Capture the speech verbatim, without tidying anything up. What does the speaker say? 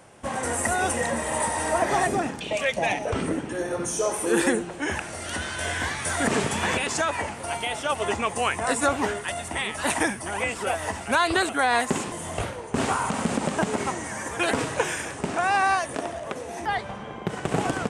Shake that. I can't shuffle. I can't shuffle. There's no point. There's no point. I just can't. I can't shuffle. Not in this grass.